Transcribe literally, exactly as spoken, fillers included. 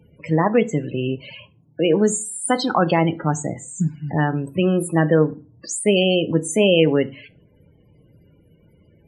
collaboratively. It was such an organic process. Mm-hmm. Um, things Nabil say would say would